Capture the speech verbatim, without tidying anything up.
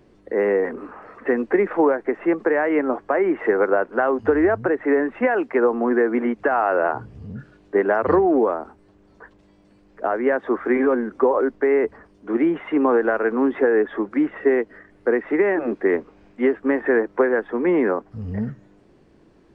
eh, centrífugas que siempre hay en los países, ¿verdad? La autoridad presidencial quedó muy debilitada. De la Rúa había sufrido el golpe durísimo de la renuncia de su vicepresidente, diez meses después de asumido. Uh-huh.